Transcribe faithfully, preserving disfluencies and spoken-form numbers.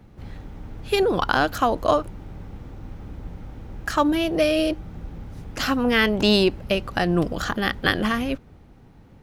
พี่หนูว่าเขาก็เขาไม่ได้ทำงานดีไปกว่าหนูขนาดนั้นถ้าให้